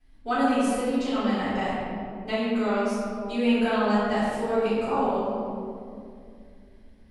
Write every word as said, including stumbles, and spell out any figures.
One of these city gentlemen, I bet. Now you girls, you ain't gonna let that floor get cold.